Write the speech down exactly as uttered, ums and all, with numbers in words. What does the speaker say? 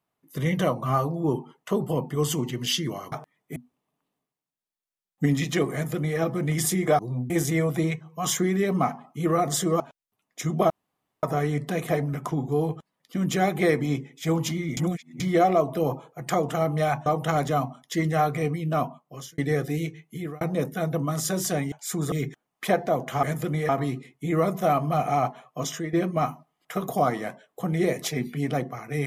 သတင်းထောက်ငါးဦးကိုထုတ်ဖော်ပြောဆိုခြင်းမရှိပါဘူးဝန်ကြီးချုပ် Anthony Albanese ကအေဇီယိုသည်ဩစတြေးလျမှာအီရန်ဆိုဂျူဘာသာရေးတိုက်ခိုက်မှုတစ်ခုကိုညွှန်ကြားခဲ့ပြီးယုံကြည်မှုတရားလောက်သောအထောက်အထားများတောင်းထားကြောင်းကြေညာခဲ့ပြီးနောက်ဩစတြေးလျသည်အီရန်နှင့်တန်တမန်ဆက်ဆံရေးစူးစိုက်ဖြတ်တောက်ထား Anthony ပြီးအီရန်သားအမတ်အားဩစတြေးလျမှထွက်ခွာရန်ခုနှစ်ရက်အချိန်ပေးလိုက်ပါတယ်